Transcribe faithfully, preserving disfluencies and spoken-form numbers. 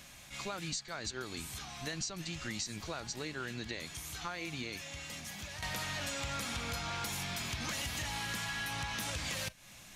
Cloudy skies early, then some decrease in clouds later in the day, high eighty-eight.